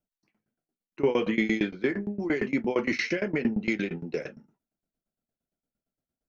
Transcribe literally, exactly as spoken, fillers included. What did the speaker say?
Doedd hi ddim wedi bod eisiau mynd i Lundain.